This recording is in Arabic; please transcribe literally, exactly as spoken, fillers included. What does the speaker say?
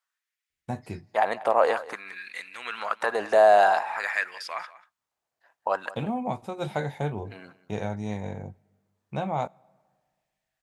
اتأكد. يعني أنت رأيك إن ال النوم المعتدل ده حاجة حلوة صح؟ والّا النوم المعتدل حاجة حلوة، إمم. يعني نام ع